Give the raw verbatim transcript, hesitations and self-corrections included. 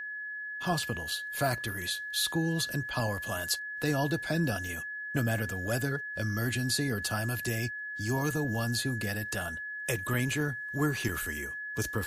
Hospitals, factories, schools, and power plants, they all depend on you. No matter the weather, emergency, or time of day, you're the ones who get it done. At Grainger, we're here for you with